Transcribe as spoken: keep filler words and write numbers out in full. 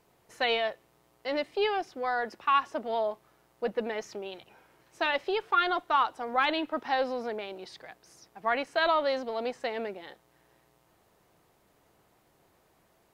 say it in the fewest words possible with the most meaning. So a few final thoughts on writing proposals and manuscripts. I've already said all these, but let me say them again.